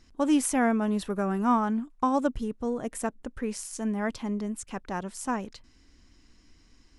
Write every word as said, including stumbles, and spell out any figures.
While these ceremonies were going on, all the people except the priests and their attendants kept out of sight.